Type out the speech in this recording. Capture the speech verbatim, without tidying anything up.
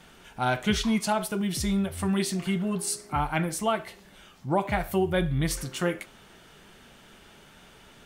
uh, cushiony types that we've seen from recent keyboards, uh, and it's like Roccat thought they'd missed a trick.